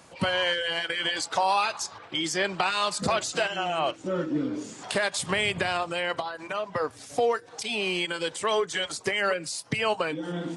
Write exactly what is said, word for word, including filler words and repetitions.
And it is caught. He's inbounds. Touchdown. Catch made down there by number fourteen of the Trojans, Darren Spielman.